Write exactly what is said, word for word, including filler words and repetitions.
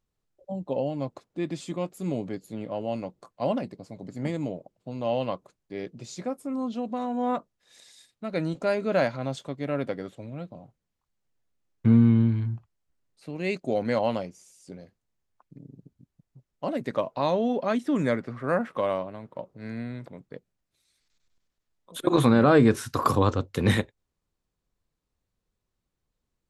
なんか合わなくて、で、しがつも別に合わなく、合わないっていうか、その別に目もそんな合わなくて、で、しがつの序盤は、なんかにかいぐらい話しかけられたけど、そんぐらいかな。うーん。それ以降は目合わないっすね。合わないっていうか、青、合いそうになると振られるから、なんか、うーん、と思って。それこそね、来月とかはだってね、